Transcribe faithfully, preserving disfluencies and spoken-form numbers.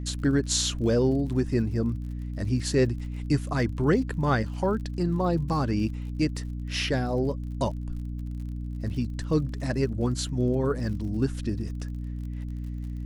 spirit swelled within him, and he said, "If I break my heart in my body, it shall up." And he tugged at it once more and lifted it.